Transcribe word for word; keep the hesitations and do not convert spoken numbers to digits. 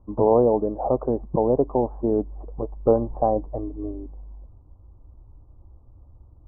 broiled in Hooker's political feuds with Burnside and Meade.